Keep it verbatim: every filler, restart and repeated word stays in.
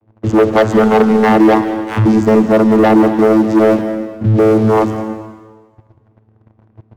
Situación ordinaria, dice el formulario que dice, de nos